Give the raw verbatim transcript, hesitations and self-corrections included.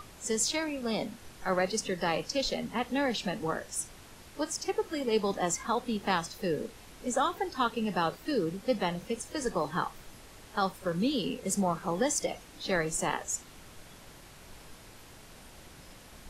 says Sherry Lynn, a registered dietitian at Nourishment Works. What's typically labeled as healthy fast food is often talking about food that benefits physical health. Health for me is more holistic, Sherry says.